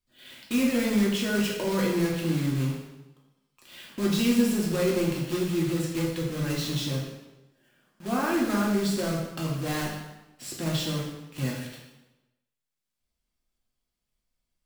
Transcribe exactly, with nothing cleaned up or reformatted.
either in your church or in your community, where Jesus is waiting to give you his gift of relationship. Why rob yourself of that special gift?